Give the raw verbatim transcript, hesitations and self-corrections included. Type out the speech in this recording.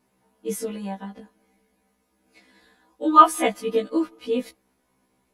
isolerad. Oavsett vilken uppgift